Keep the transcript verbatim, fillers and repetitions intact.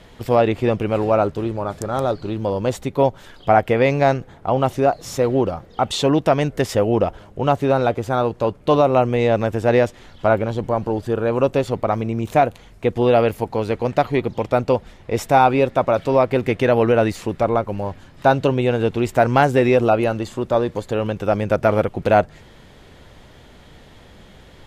Va dirigido en primer lugar al turismo nacional, al turismo doméstico, para que vengan a una ciudad segura, absolutamente segura, una ciudad en la que se han adoptado todas las medidas necesarias para que no se puedan producir rebrotes o para minimizar que pudiera haber focos de contagio y que por tanto está abierta para todo aquel que quiera volver a disfrutarla como tantos millones de turistas, más de diez la habían disfrutado y posteriormente también tratar de recuperar